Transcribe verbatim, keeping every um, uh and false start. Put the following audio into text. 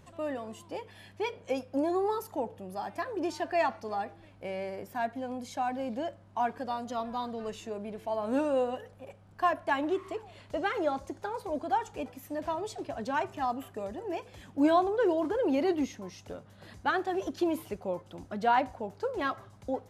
böyle olmuş diye. Ve e, inanılmaz korktum zaten. Bir de şaka yaptılar. E, Serpil Hanım dışarıdaydı. Arkadan camdan dolaşıyor biri falan. Kalpten gittik. Ve ben yattıktan sonra o kadar çok etkisinde kalmışım ki acayip kabus gördüm ve uyandığımda yorganım yere düşmüştü. Ben tabii iki misli korktum. Acayip korktum. Yani o